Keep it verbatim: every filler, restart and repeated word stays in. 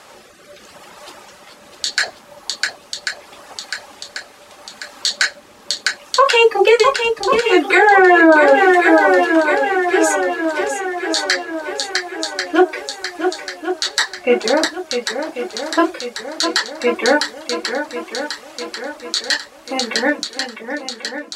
Okay, come get it. Okay, come get it. Girl, girl, girl, girl. Look, look, look. Good girl, good girl, good girl. Look, good girl, good girl, good girl, good girl, good girl, good girl, good girl, good girl, good girl, good girl.